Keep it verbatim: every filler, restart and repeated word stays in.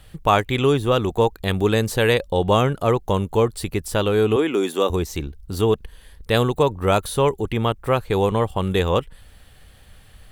পাৰ্টিলৈ যোৱা লোকক এম্বুলেন্সেৰে অবাৰ্ন আৰু কনকৰ্ড চিকিৎসালয়লৈ লৈ যোৱা হৈছিল, য'ত তেওঁলোকক ড্ৰাগছৰ অতিমাত্ৰা সেৱনৰ সন্দেহত